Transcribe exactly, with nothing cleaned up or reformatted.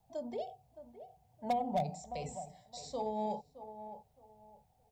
the non-white space. So